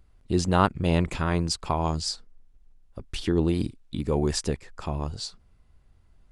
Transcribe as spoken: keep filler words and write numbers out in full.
is not mankind's cause a purely egoistic cause?